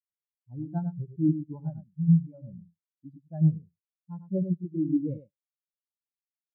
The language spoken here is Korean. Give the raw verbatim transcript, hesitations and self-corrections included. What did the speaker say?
자유당 대표이기도 한 hen지연은 이십사 일 사퇴 수습을 위해